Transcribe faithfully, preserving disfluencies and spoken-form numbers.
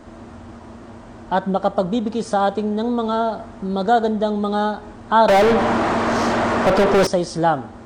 at makapagbibigay sa ating ng mga magagandang mga aral patungkol sa Islam.